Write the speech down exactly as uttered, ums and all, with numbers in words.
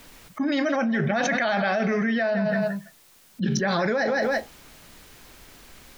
พรุ่งนี้มันวันหยุดราชการนะรู้หรือยังหยุดยาวด้วยด้วย